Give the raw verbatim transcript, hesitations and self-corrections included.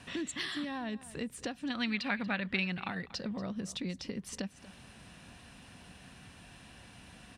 Yeah, it's it's definitely, we talk about it being an art of oral history. It, it's definitely